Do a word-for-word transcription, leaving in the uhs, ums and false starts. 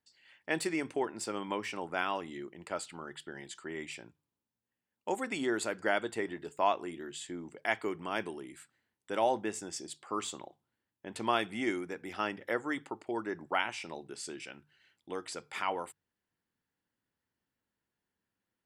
and to the importance of emotional value in customer experience creation. Over the years, I've gravitated to thought leaders who've echoed my belief that all business is personal, and to my view that behind every purported rational decision lurks a powerful